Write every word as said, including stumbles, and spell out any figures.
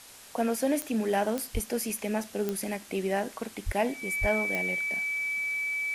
Cuando son estimulados, estos sistemas producen actividad cortical y estado de alerta.